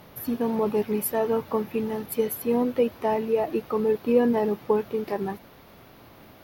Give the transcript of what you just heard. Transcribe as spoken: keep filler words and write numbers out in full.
Ha sido modernizado con financiación de Italia y convertido en aeropuerto internacional.